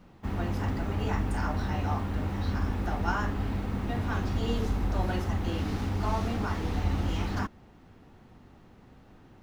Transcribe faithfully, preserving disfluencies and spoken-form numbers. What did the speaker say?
บริษัทก็ไม่ได้อยากจะเอาใครออกเลยนะคะแต่ว่าด้วยความที่ตัวบริษัทเองก็ไม่ไหวอยู่แล้ว